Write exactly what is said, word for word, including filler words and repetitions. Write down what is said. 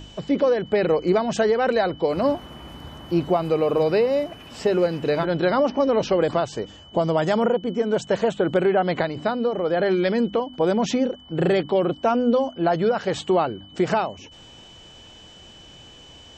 hocico del perro y vamos a llevarle al cono y cuando lo rodee se lo entregamos. Lo entregamos cuando lo sobrepase. Cuando vayamos repitiendo este gesto, el perro irá mecanizando, rodear el elemento, podemos ir recortando la ayuda gestual. Fijaos.